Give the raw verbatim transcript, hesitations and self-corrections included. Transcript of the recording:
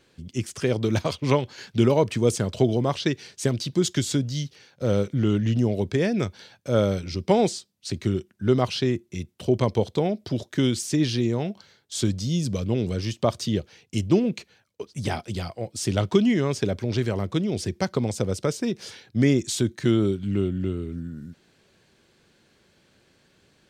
extraire de l'argent de l'Europe, tu vois, c'est un trop gros marché. C'est un petit peu ce que se dit euh, le, l'Union européenne, euh, je pense, c'est que le marché est trop important pour que ces géants se disent, bah non, on va juste partir. Et donc, y a, y a, c'est l'inconnu, hein, c'est la plongée vers l'inconnu, on ne sait pas comment ça va se passer. Mais ce que le... le